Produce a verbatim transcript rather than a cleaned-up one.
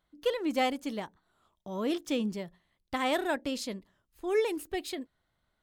ഒരിക്കലും വിചാരിച്ചില്ല. Oil change, tyre rotation, full inspection